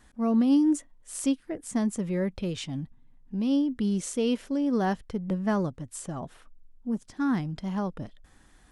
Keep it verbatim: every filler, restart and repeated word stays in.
Romaine's secret sense of irritation may be safely left to develop itself, with time to help it.